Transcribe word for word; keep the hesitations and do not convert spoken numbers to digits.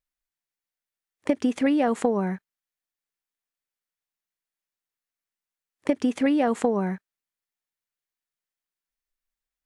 fifty-three oh four, fifty-three oh four.